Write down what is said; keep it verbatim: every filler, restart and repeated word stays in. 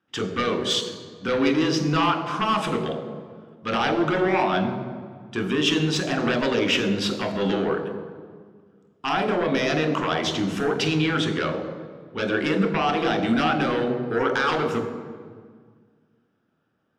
to boast, though it is not profitable, but I will go on to visions and revelations of the Lord. I know a man in Christ who fourteen years ago, whether in the body I do not know, or out of the